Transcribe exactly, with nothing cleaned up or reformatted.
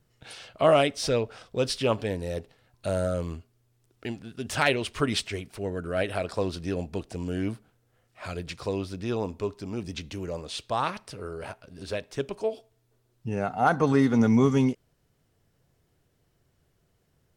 All right, so let's jump in, Ed. Um, the title's pretty straightforward, right? How to close a deal and book the move. How did you close the deal and book the move? Did you do it on the spot, or how, is that typical? Yeah, I believe in the moving